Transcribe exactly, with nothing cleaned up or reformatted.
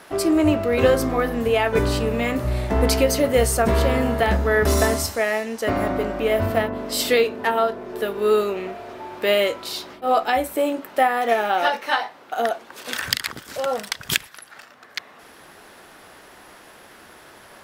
Too many burritos more than the average human, which gives her the assumption that we're best friends and have been B F F straight out the womb, bitch. So I think that uh cut cut uh oh